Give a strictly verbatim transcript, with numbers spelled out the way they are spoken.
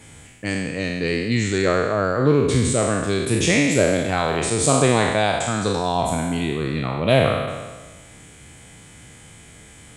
And, and they usually are, are a little too stubborn to, to change that mentality. So something like that turns them off and immediately, you know, whatever.